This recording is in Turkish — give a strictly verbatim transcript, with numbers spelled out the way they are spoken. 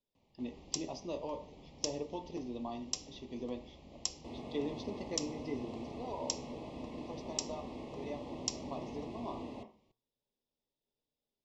Hani aslında o Harry Potter izledim aynı şekilde ben. Türkçe izlemiştim, tekrar İngilizce izledim mesela. O birkaç tane daha böyle yaptım var izledim ama